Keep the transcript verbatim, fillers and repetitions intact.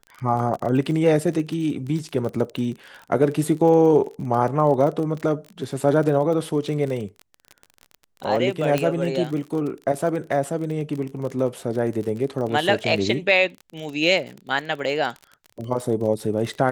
हाँ हाँ, अब लेकिन ये ऐसे थे कि बीच के, मतलब कि अगर किसी को मारना होगा तो मतलब जैसे सजा देना होगा तो सोचेंगे नहीं। और अरे लेकिन ऐसा बढ़िया भी नहीं है कि बढ़िया। बिल्कुल, ऐसा भी ऐसा भी नहीं है कि बिल्कुल मतलब सजा ही दे देंगे, थोड़ा बहुत मतलब सोचेंगे एक्शन भी। पैक मूवी है, मानना पड़ेगा। बहुत सही बहुत सही भाई।